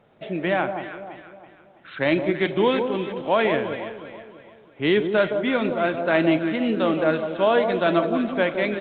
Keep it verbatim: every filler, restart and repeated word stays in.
Werk. Schenke Geduld und Treue. Hilf, dass wir uns als deine Kinder und als Zeugen deiner unvergänglichen